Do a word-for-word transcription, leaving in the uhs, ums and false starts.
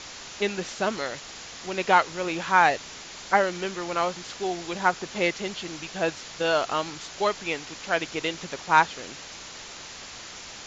in the summer when it got really hot. I remember when I was in school, we would have to pay attention because the um, scorpions would try to get into the classroom.